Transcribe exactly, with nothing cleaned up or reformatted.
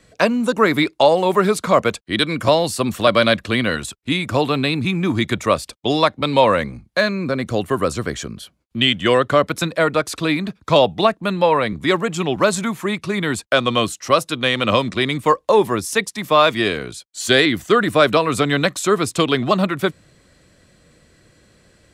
and the gravy all over his carpet, he didn't call some fly-by-night cleaners. He called a name he knew he could trust, Blackman Mooring. And then he called for reservations. Need your carpets and air ducts cleaned? Call Blackman Mooring, the original residue-free cleaners and the most trusted name in home cleaning for over sixty-five years. Save thirty-five dollars on your next service totaling one hundred fifty dollars.